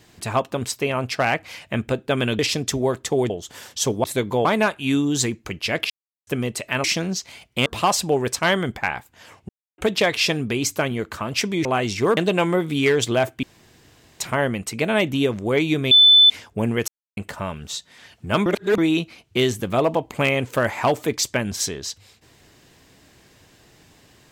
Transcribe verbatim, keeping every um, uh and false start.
to help them stay on track and put them in a position to work towards goals. So what's their goal? Why not use a projection estimate to analyze and possible retirement path? Projection based on your contribution, your and the number of years left before retirement to get an idea of where you may be when retirement comes. Number three is develop a plan for health expenses.